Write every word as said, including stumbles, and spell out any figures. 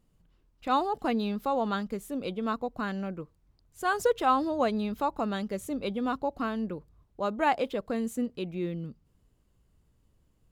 Twa wo ho kɔ nyimfa wɔ mankasim adwuma kɔkwan no do. Sanso twa wo ho wɔ nyimfa kɔ mankasim adwuma kɔkwan do wɔ bra etwa kwansin aduonu.